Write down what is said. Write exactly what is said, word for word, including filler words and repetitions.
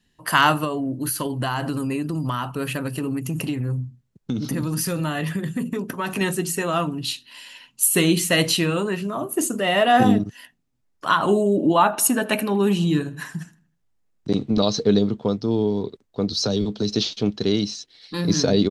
Cava o, o soldado no meio do mapa. Eu achava aquilo muito incrível, muito revolucionário. Para uma criança de, sei lá, uns seis, sete anos, nossa, isso daí era Sim, ah, o, o ápice da tecnologia. sim. Nossa, eu lembro quando, quando saiu o PlayStation três e Uhum. saiu